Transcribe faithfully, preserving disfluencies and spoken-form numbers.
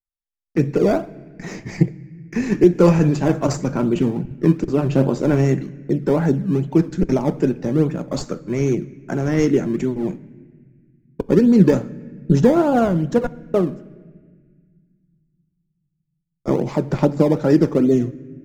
انت بقى انت واحد مش عارف اصلك يا عم جو، انت واحد مش عارف اصلك، انا مالي؟ انت واحد من كتر العبط اللي بتعمله مش عارف اصلك منين، انا مالي يا عم جو؟ وبعدين مين ده؟ مش ده مش ده او حد حد ضربك على ايدك ولا ايه؟